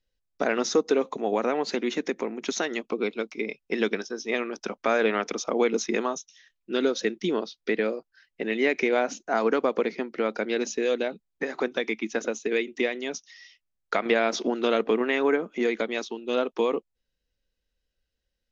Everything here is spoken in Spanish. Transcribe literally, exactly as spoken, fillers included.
Para nosotros, como guardamos el billete por muchos años, porque es lo que, es lo que nos enseñaron nuestros padres, nuestros abuelos y demás, no lo sentimos, pero en el día que vas a Europa, por ejemplo, a cambiar ese dólar, te das cuenta que quizás hace veinte años cambiabas un dólar por un euro y hoy cambias un dólar por